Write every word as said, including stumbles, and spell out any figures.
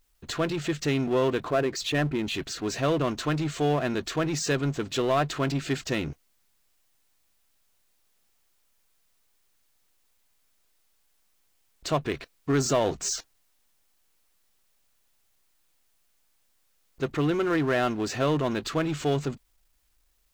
The twenty fifteen World Aquatics Championships was held on the twenty-fourth and the twenty-seventh of July twenty fifteen. Topic: Results. The preliminary round was held on the twenty-fourth of